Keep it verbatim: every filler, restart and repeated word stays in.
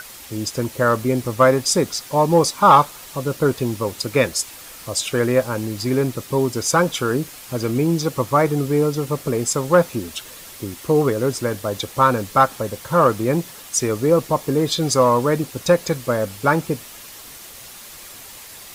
The Eastern Caribbean provided six, almost half of the thirteen votes against. Australia and New Zealand proposed a sanctuary as a means of providing whales with a place of refuge. The pro-whalers, led by Japan and backed by the Caribbean, say whale populations are already protected by a blanket